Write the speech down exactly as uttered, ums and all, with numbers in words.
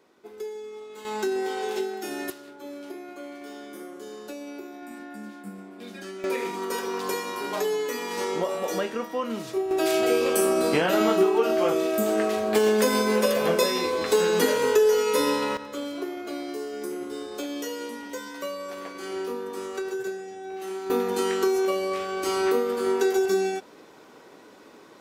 Microphone. Kaya naman dual pa.